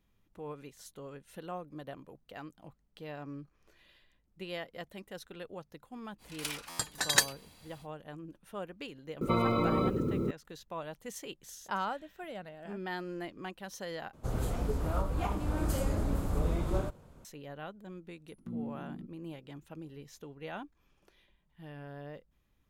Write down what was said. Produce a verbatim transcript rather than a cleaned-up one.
på visst och förlag med den boken. Och eh, det, jag tänkte jag skulle återkomma till vad jag har en förebild, det är en författare, men det tänkte jag skulle spara till sist. Ja, det får du gärna göra. Men man kan säga den bygger på min egen familjehistoria.